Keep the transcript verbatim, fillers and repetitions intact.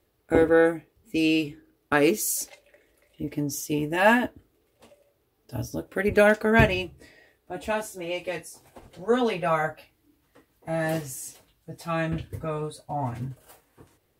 over the ice. You can see that. It does look pretty dark already, but trust me, it gets really dark as the time goes on.